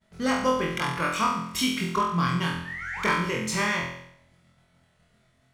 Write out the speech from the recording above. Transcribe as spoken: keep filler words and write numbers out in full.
และบ่เป็นการกระทำที่ผิดกฎหมายนั้นการเล่นแชร์